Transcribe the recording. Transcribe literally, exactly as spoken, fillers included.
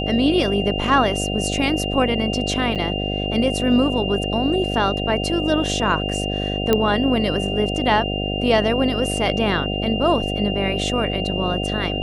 Immediately the palace was transported into China, and its removal was only felt by two little shocks, the one when it was lifted up, the other when it was set down, and both in a very short interval of time.